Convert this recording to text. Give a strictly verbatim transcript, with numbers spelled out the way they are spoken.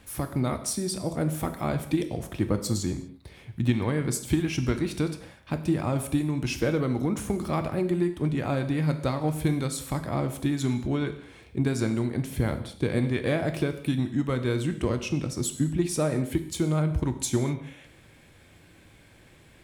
Fuck Nazis auch ein Fuck AfD-Aufkleber zu sehen. Wie die Neue Westfälische berichtet, hat die AfD nun Beschwerde beim Rundfunkrat eingelegt und die A R D hat daraufhin das Fuck AfD-Symbol in der Sendung entfernt. Der N D R erklärt gegenüber der Süddeutschen, dass es üblich sei, in fiktionalen Produktionen